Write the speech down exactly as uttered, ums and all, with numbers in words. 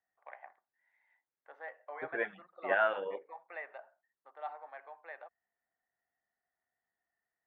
por ejemplo. Entonces, obviamente tú no te la vas a Demasiado. comer completa, no te la vas a comer completa.